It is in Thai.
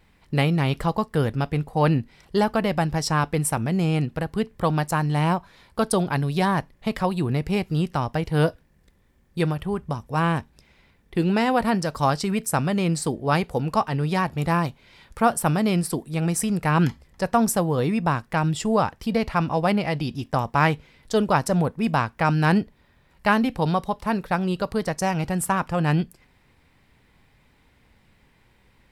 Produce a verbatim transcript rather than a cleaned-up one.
ไหนๆเขาก็เกิดมาเป็นคนแล้วก็ได้บรรพชาเป็นสามเณรประพฤติพรหมจรรย์แล้วก็จงอนุญาตให้เขาอยู่ในเพศนี้ต่อไปเถอะยมทูตบอกว่าถึงแม้ว่าท่านจะขอชีวิตสามเณรสุไว้ผมก็อนุญาตไม่ได้เพราะสามเณรสุยังไม่สิ้นกรรมจะต้องเสวยวิบากกรรมชั่วที่ได้ทำเอาไว้ในอดีตอีกต่อไปจนกว่าจะหมดวิบากกรรมนั้นการที่ผมมาพบท่านครั้งนี้ก็เพื่อจะแจ้งให้ท่านทราบเท่านั้น